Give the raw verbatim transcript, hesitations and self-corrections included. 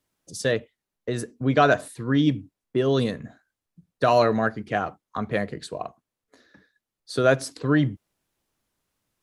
to say is we got a three billion dollars market cap on PancakeSwap. So that's three